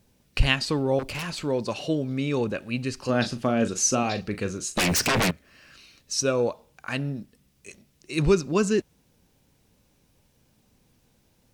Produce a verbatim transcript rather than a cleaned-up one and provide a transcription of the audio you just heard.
Casserole. Casserole is a whole meal that we just classify as a side because it's Thanksgiving. So I, it was was it